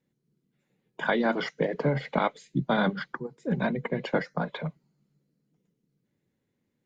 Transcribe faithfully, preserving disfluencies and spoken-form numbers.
Drei Jahre später starb sie bei einem Sturz in eine Gletscherspalte.